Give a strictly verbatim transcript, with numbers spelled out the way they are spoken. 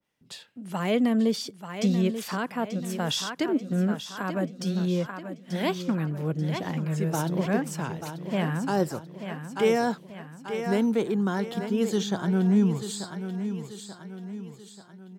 Weil nämlich weil die nämlich, Fahrkarten zwar die stimmten, Fahrkarten zwar aber die aber Rechnungen wurden nicht eingelöst. Sie waren nicht bezahlt. Ja. Also, ja. Der, der, nennen wir ihn mal chinesische Anonymous.